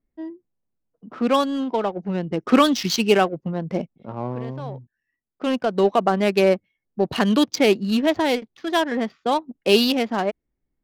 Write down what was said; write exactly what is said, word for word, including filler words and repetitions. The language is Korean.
음. 그런 거라고 보면 돼. 그런 주식이라고 보면 돼. 그래서 아. 그러니까 너가 만약에 뭐 반도체 이 회사에 투자를 했어. A 회사에.